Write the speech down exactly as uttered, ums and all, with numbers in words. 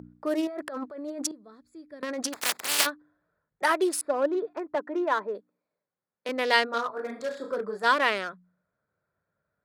Courier कंपनीअ जी वापसी करण जी प्रक्रिया ॾाढी सवली ऐं तकड़ी आहे। इन लाइ मां उन्हनि जो शुक्रगुज़ार आहियां।